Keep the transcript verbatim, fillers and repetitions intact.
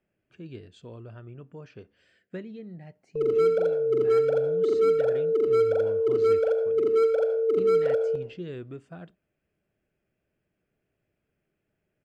کیه سوال همینو باشه، ولی یه نتیجه ملموسی در این عنوان‌ها ذکر کنید. این نتیجه به فرد